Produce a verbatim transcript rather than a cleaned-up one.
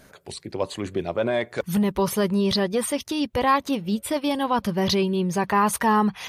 poskytovat služby navenek. V neposlední řadě se chtějí Piráti více věnovat veřejným zakázkám.